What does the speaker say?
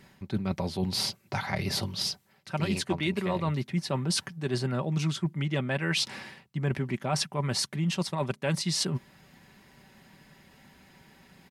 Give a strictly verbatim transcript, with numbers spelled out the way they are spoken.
Toen met als ons, dat ga je soms... Het gaat nog iets breder wel dan die tweets van Musk. Er is een uh, onderzoeksgroep Media Matters die met een publicatie kwam met screenshots van advertenties